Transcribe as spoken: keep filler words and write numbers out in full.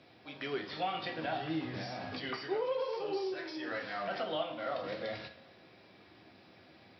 We do it. Long tip it up. Jeez. Yeah. Dude, you're so sexy right now. That's man. a long barrel right there.